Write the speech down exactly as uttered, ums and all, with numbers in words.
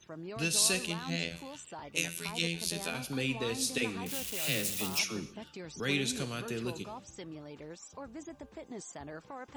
The second half, every game since I've made that statement has been true. Raiders come out there looking.